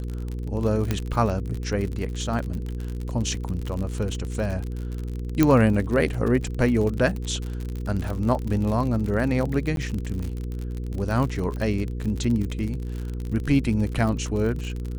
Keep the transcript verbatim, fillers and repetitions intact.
although his pallor betrayed the excitement consequent on a first affair. "You are in a great hurry to pay your debts, and have not been long under any obligation to me. Without your aid," continued he, repeating the Count's words,